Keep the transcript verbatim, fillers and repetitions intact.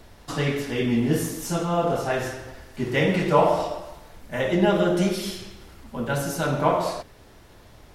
trägt reminiscere, das heißt, gedenke doch, erinnere dich, und das ist an Gott